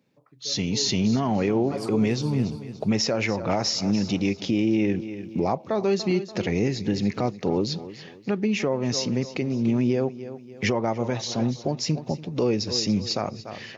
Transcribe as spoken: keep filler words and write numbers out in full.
Sim, sim, não, eu, eu mesmo comecei a jogar assim, eu diria que lá para dois mil e treze, dois mil e quatorze, era bem jovem assim, bem pequenininho, e eu jogava a versão um ponto cinco ponto dois assim, sabe?